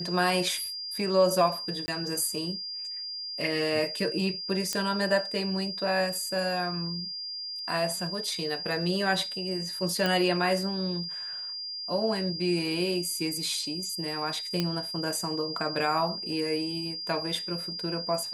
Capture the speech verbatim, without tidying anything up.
mais filosófico, digamos assim, é, que eu- e por isso eu não me adaptei muito a essa, a essa rotina. Para mim, eu acho que funcionaria mais um ou um M B A, se existisse, né? Eu acho que tem um na Fundação Dom Cabral, e aí talvez para o futuro eu possa